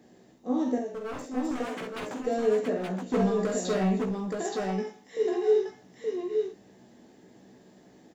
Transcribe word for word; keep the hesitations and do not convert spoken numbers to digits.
Oh, the the very small size, the girl with the humongous strength, humongous strength.